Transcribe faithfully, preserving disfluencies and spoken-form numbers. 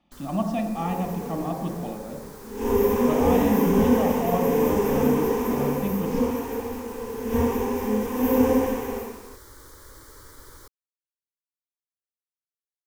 So I'm not saying I have to come up with all of it, but I am doing the hard work, and I think with